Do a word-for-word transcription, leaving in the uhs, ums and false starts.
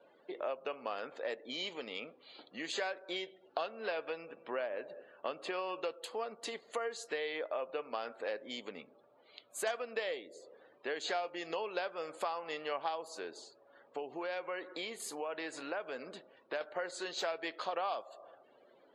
of the month at evening, you shall eat unleavened bread until the twenty-first day of the month at evening. Seven days there shall be no leaven found in your houses. For whoever eats what is leavened, that person shall be cut off